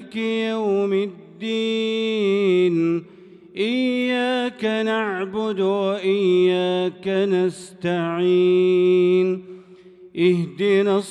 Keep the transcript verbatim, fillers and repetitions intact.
يوم الدين إياك نعبد وإياك نستعين اهدنا